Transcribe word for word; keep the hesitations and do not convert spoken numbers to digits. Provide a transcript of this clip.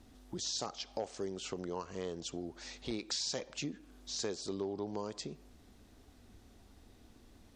with such offerings from your hands will he accept you, says the Lord Almighty.